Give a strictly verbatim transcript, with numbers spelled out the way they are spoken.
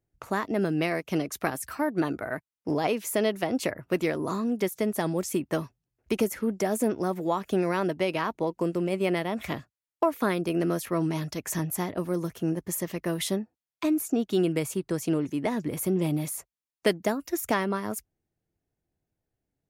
Platinum American Express card member, life's an adventure with your long-distance amorcito. Because who doesn't love walking around the Big Apple con tu media naranja? Or finding the most romantic sunset overlooking the Pacific Ocean? And sneaking in besitos inolvidables in Venice. The Delta SkyMiles